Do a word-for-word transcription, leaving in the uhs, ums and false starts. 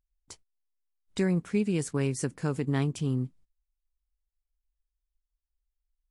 During previous waves of COVID nineteen,